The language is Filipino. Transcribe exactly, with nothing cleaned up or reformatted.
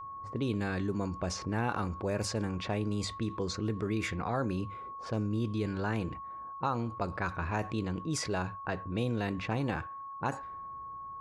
three na lumampas na ang puwersa ng Chinese People's Liberation Army sa median line, ang pagkakahati ng isla at mainland China, at